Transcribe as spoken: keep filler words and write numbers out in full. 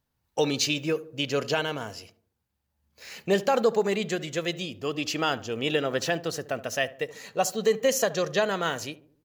Omicidio di Giorgiana Masi. Nel tardo pomeriggio di giovedì dodici maggio millenovecentosettantasette, la studentessa Giorgiana Masi,